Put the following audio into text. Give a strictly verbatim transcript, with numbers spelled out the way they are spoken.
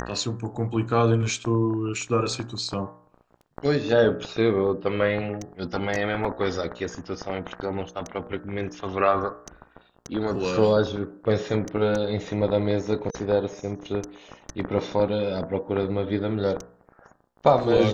está a ser um pouco complicado, ainda estou a estudar a situação. Pois já, eu percebo, eu também, eu também é a mesma coisa. Aqui a situação em Portugal não está propriamente favorável e uma Claro. pessoa às vezes põe sempre em cima da mesa, considera sempre ir para fora à procura de uma vida melhor. Pá, mas Claro.